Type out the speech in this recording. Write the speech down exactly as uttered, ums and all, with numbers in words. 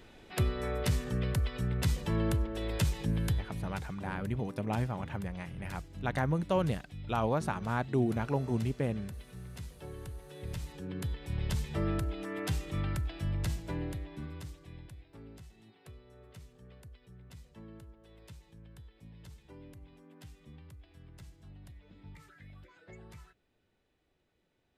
นะครับสามารถทำได้วันนี้ผมจะเล่าให้ฟังว่าทำยังไงนะครับหลักการเบื้องต้นเนี่ยเราก็สามารถดูนักลงทุนที่เป็น